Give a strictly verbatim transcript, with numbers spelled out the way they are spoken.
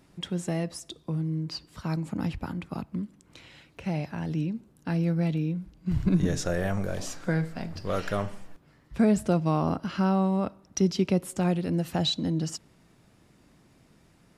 Tour selbst und Fragen von euch beantworten. Okay, Ali, are you ready? Yes, I am, guys. Perfect. Welcome. First of all, how did you get started in the fashion industry?